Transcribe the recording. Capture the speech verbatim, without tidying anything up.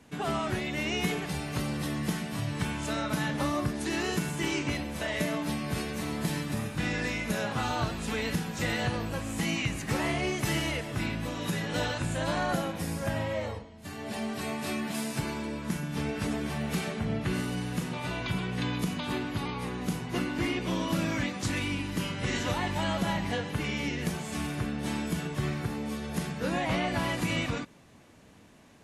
pouring in. Some had hoped to see him fail, filling their hearts with jealousy's crazy people with love so frail. The people were intrigued, his wife held back her fears. Her head